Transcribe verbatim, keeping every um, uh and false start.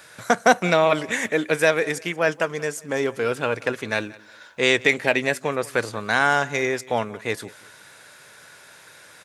No, el- el- o sea, es que igual también es medio peor saber que al final eh, te encariñas con los personajes, con Jesús.